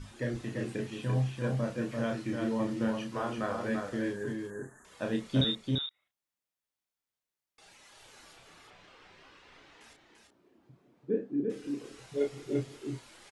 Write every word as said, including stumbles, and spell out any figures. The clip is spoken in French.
quelques questions sur la suivi One Punch Man avec, euh, avec qui, avec qui